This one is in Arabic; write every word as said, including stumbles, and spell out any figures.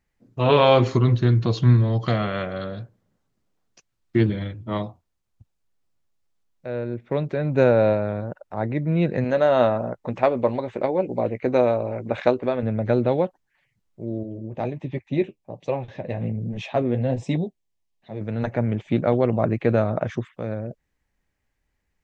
اه الفرونت اند تصميم مواقع، آه، كده يعني اه. الفرونت اند آه، عاجبني لان انا كنت حابب برمجه في الاول، وبعد كده دخلت بقى من المجال دوت واتعلمت فيه كتير. فبصراحه خ- يعني مش حابب ان انا اسيبه، حابب ان انا اكمل فيه الاول وبعد كده اشوف